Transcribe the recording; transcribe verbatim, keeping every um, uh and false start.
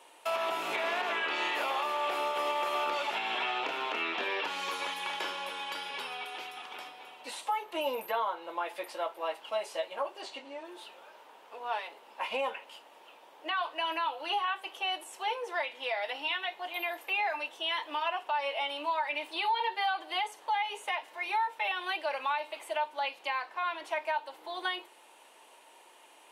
Despite being done, the My Fix It Up Life playset, you know what this could use? What? A hammock. No, no, no. We have the kids' swings right here. The hammock would interfere and we can't modify it anymore. And if you want to build this play set for your family, go to my fix it up life dot com and check out the full-length